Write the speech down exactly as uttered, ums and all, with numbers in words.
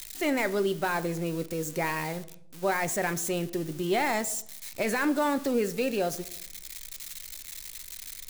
thing that really bothers me with this guy, where I said I'm seeing through the B S, is I'm going through his videos.